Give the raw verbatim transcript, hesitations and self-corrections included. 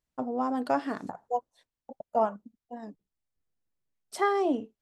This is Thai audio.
เพราะว่ามันก็หาแบบพวกอุปกรณ์ ใช่